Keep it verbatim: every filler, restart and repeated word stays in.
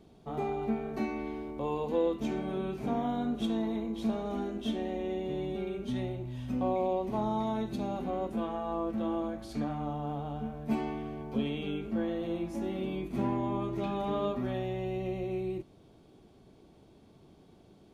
Oh, truth unchanged, unchanging, oh, light of our dark sky, we praise thee for the rain.